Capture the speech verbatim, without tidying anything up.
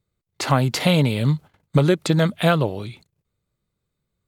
titanium molybdenum alloy.